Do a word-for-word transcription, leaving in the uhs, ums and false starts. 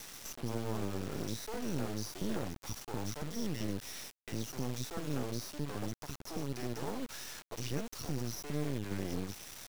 souvent euh, seul, mais aussi, euh, parfois en famille, et, et souvent seul, mais aussi dans les parcours des gens, vient traverser une,